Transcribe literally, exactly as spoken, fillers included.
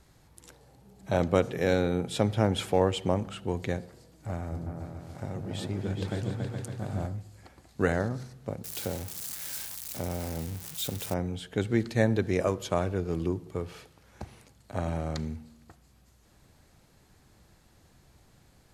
Uh, but uh, sometimes forest monks will get uh, uh, receive that title. Uh, rare, but uh, um, sometimes, because we tend to be outside of the loop of um,